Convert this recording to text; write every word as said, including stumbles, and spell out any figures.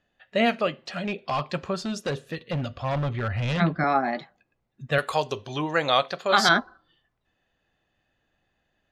They have like tiny octopuses that fit in the palm of your hand. Oh, God. They're called the blue ring octopus. Uh-huh.